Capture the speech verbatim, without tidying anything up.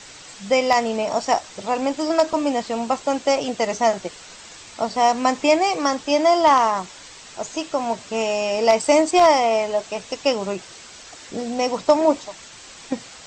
del anime. O sea, realmente es una combinación bastante interesante. O sea, mantiene, mantiene la, así como que la esencia de lo que es Kekegurui. Me gustó mucho.